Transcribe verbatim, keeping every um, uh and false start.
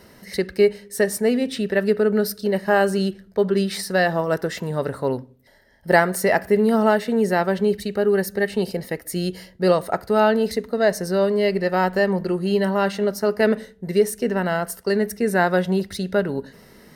chřipky se s největší pravděpodobností nachází poblíž svého letošního vrcholu. V rámci aktivního hlášení závažných případů respiračních infekcí bylo v aktuální chřipkové sezóně k devátému druhého nahlášeno celkem dvě stě dvanáct klinicky závažných případů.